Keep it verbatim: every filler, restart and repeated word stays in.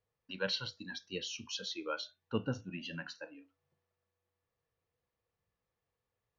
Diverses dinasties successives, totes d'origen exterior.